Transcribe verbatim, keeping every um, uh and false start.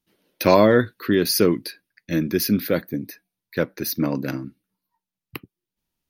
Tar, creosote, and disinfectant kept the smell down.